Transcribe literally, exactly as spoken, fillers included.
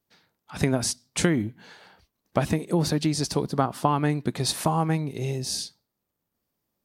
I think that's true. But I think also Jesus talked about farming, because farming is